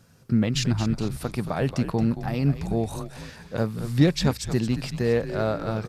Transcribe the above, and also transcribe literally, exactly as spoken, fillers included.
Menschenhandel, Vergewaltigung, Einbruch, äh, Wirtschaftsdelikte, äh,